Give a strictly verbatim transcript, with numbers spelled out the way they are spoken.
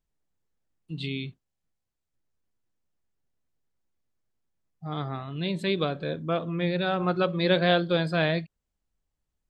जी। हाँ हाँ, नहीं सही बात है। ब- मेरा मतलब मेरा ख्याल तो ऐसा है।